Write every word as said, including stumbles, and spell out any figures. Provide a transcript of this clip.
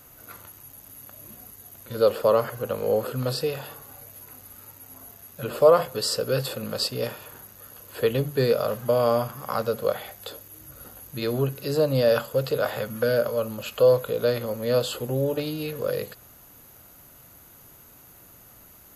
كده الفرح بنموه في المسيح. الفرح بالثبات في المسيح فيليبي أربعة عدد واحد بيقول: إذن يا إخوتي الأحباء والمشتاق إليهم يا سروري وإكرامي